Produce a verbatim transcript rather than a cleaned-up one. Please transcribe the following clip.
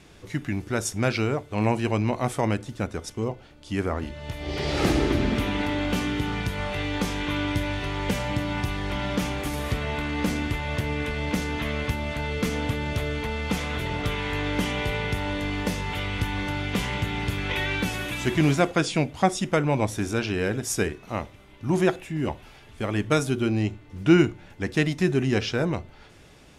occupe une place majeure dans l'environnement informatique intersport qui est varié. Ce que nous apprécions principalement dans ces A G L, c'est un l'ouverture vers les bases de données, deux la qualité de l'I H M,